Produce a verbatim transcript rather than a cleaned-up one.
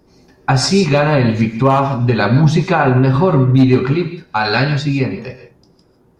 Así gana el Victoire de la música al mejor videoclip al año siguiente.